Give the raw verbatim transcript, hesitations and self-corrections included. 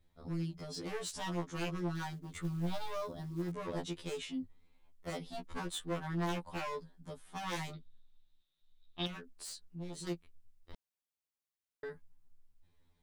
Lee does Aristotle draw the line between manual and liberal education, that he puts what are now called the fine arts, music,